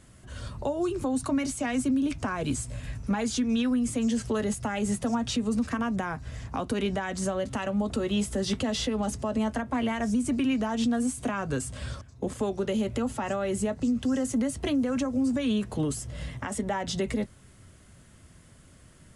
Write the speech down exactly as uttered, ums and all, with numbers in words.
ou em voos comerciais e militares. Mais de mil incêndios florestais estão ativos no Canadá. Autoridades alertaram motoristas de que as chamas podem atrapalhar a visibilidade nas estradas. O fogo derreteu faróis e a pintura se desprendeu de alguns veículos. A cidade decretou